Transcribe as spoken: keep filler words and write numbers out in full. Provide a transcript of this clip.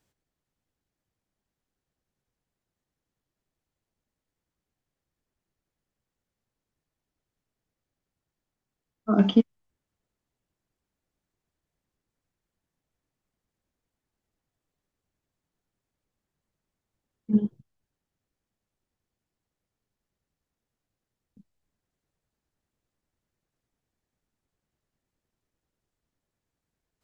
آه، اكيد. مم.